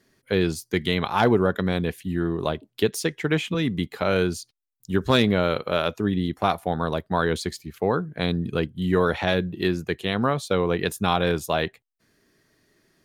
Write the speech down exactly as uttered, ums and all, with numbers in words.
is the game I would recommend if you like get sick traditionally, because you're playing a, a three D platformer like Mario sixty-four, and like your head is the camera, so like it's not as like